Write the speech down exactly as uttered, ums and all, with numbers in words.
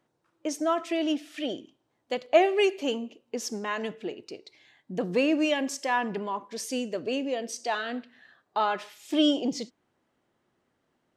is not really free, that everything is manipulated. The way we understand democracy, the way we understand our free institutions,